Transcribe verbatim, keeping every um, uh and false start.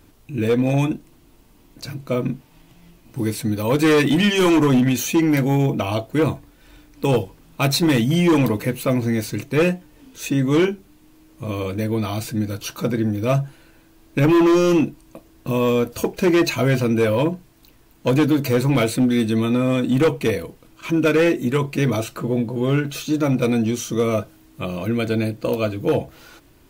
레몬 잠깐 보겠습니다. 어제 일 유형으로 이미 수익 내고 나왔고요. 또 아침에 이 유형으로 갭 상승했을 때 수익을 어, 내고 나왔습니다. 축하드립니다. 레몬은 어, 톱텍의 자회사인데요. 어제도 계속 말씀드리지만은 일억 개, 한 달에 일억 개 마스크 공급을 추진한다는 뉴스가 어, 얼마 전에 떠가지고